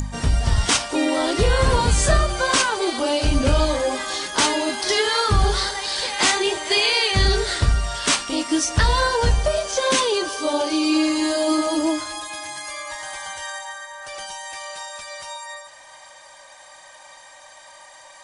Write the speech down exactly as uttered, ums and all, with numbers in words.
While you are so far away, no, I would do anything, because I would be dying for you.